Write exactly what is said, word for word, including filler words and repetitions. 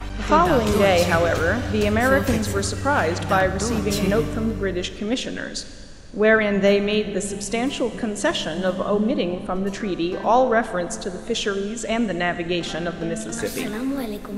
The following day, however, the Americans were surprised by receiving a note from the British commissioners, wherein they made the substantial concession of omitting from the treaty all reference to the fisheries and the navigation of the Mississippi.